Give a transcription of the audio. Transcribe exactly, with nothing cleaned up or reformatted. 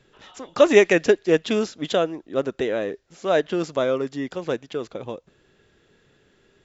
So cause you can can choose which one you want to take right so I choose biology cause my teacher was quite hot